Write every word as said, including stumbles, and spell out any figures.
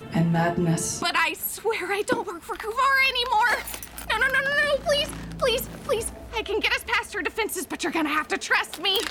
and madness. But I swear I don't work for Kuvara anymore. No, no, no, no, no, please, please, please. I can get us past her defenses, but you're gonna have to trust me.